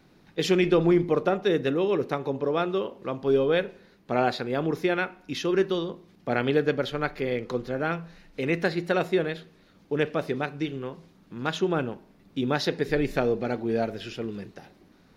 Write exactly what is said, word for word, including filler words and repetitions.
Es un hito muy importante, desde luego, lo están comprobando, lo han podido ver, para la sanidad murciana y, sobre todo, para miles de personas que encontrarán en estas instalaciones un espacio más digno, más humano y más especializado para cuidar de su salud mental.